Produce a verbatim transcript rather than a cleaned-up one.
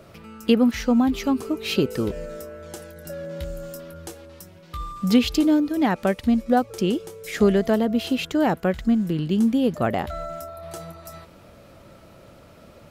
এবং সমান সংখ্যক সেতু। দৃষ্টিনন্দন অ্যাপার্টমেন্ট ব্লকটি ষোলো তলা বিশিষ্ট অ্যাপার্টমেন্ট বিল্ডিং দিয়ে গড়া।